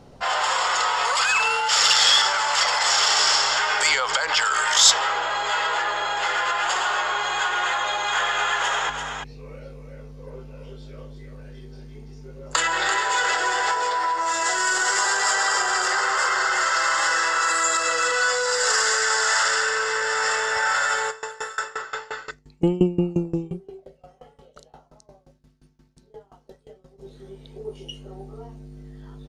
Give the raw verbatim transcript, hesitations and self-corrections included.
The Avengers.